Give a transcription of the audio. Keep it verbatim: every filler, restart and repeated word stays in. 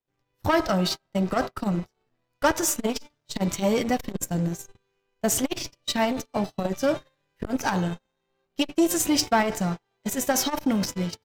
Freut euch, denn Gott kommt. Gottes Licht scheint hell in der Finsternis. Das Licht scheint auch heute für uns alle. Gebt dieses Licht weiter. Es ist das Hoffnungslicht,